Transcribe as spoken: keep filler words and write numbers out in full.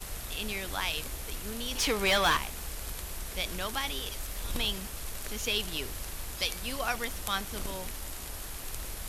in your life that you need to realize that nobody is coming to save you, that you are responsible